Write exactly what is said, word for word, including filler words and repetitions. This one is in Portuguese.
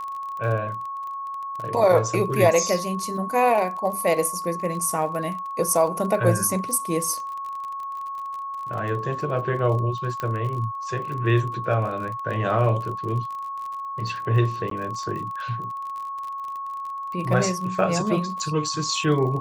É, aí Pô, vai e ser o por pior é que a isso. gente nunca confere essas coisas que a gente salva, né? Eu salvo tanta coisa, eu É, sempre esqueço. aí eu tento ir lá pegar alguns, mas também sempre vejo o que tá lá, né? Que tá em alta, tudo. A gente fica refém, né, disso aí. Fica Mas me mesmo, fala, você falou que, você realmente. falou que você assistiu